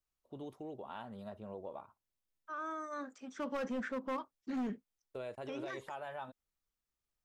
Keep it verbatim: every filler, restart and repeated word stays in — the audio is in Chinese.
孤独图书馆，你应该听说过吧？啊，听说过，听说过。嗯，对，他就在沙滩上